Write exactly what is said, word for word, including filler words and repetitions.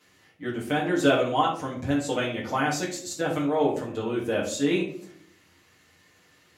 Your defenders, Evan Watt from Pennsylvania Classics, Stephen Rowe from Duluth F C,